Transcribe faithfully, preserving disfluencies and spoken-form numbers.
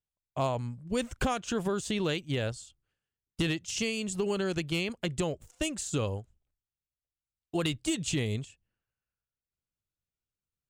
Um, with controversy late, yes. Did it change the winner of the game? I don't think so. What it did change